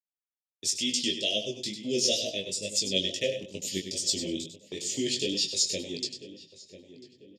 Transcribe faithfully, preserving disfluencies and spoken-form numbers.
Es geht hier darum, die Ursache eines Nationalitätenkonfliktes zu lösen, der fürchterlich eskaliert.